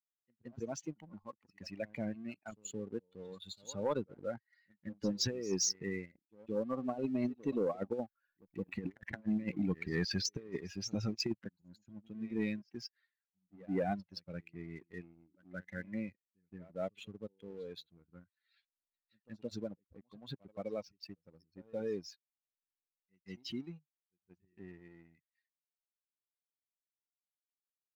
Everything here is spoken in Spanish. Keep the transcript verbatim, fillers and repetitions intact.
Entre más tiempo mejor, porque así la carne absorbe todos estos sabores, ¿verdad? Entonces, eh, yo normalmente lo hago, lo que es la carne y lo que es este, es esta salsita con este montón de ingredientes un día antes para que el, la carne de verdad absorba todo esto, ¿verdad? Entonces, bueno, eh, ¿cómo se prepara la salsita? La salsita es eh, chile, eh,